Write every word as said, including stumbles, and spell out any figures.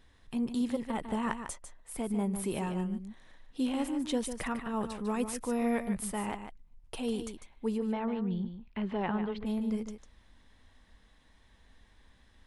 And even at that, said Nancy Ellen, he hasn't just come out right square and said, Kate, will you marry me, as I understand it?